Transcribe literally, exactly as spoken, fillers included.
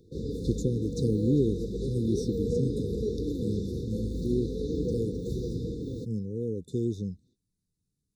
to try to tell you how you should be thinking. And I do take, on a rare occasion,